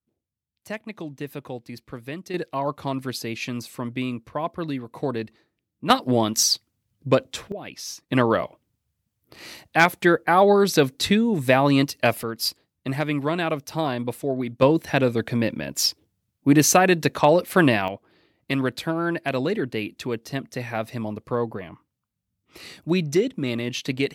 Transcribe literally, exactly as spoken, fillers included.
Technical difficulties prevented our conversations from being properly recorded not once, but twice in a row. After hours of two valiant efforts and having run out of time before we both had other commitments, we decided to call it for now and return at a later date to attempt to have him on the program. We did manage to get